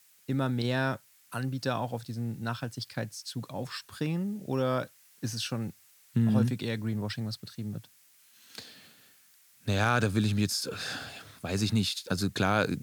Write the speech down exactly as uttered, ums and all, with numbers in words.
immer mehr Anbieter auch auf diesen Nachhaltigkeitszug aufspringen? Oder ist es schon mhm. häufig eher Greenwashing, was betrieben wird? Naja, da will ich mir jetzt, weiß ich nicht. Also klar